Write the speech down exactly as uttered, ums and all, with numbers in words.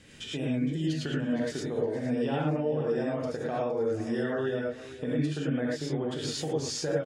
In eastern New Mexico, in the Llano, or the Llano Estacado is the area in eastern New Mexico which is full of steppe